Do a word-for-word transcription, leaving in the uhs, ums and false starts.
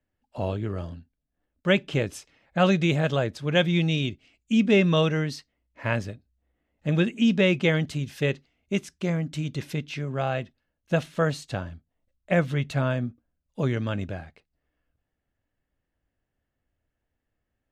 all your own. Brake kits, L E D headlights, whatever you need, eBay Motors has it. And with eBay Guaranteed Fit, it's guaranteed to fit your ride the first time, every time, or your money back.